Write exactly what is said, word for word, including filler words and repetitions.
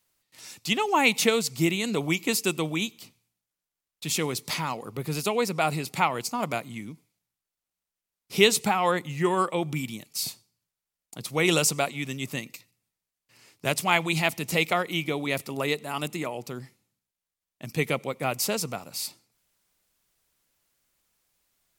Do you know why he chose Gideon, the weakest of the weak? To show his power, because it's always about his power. It's not about you. His power, your obedience. It's way less about you than you think. That's why we have to take our ego, we have to lay it down at the altar and pick up what God says about us.